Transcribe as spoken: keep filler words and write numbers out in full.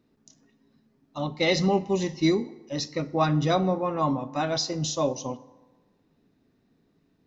El que és molt positiu és que quan Jaume Bonhome paga cent sous als treballadors